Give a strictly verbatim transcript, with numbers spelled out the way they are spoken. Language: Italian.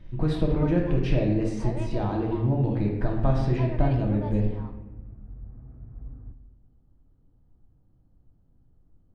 In questo progetto c'è l'essenziale di un uomo che campasse cent'anni avrebbe